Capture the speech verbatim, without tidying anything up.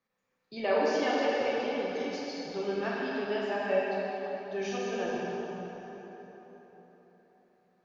Il a aussi interprété le Christ dans le Marie de Nazareth de Jean Delannoy.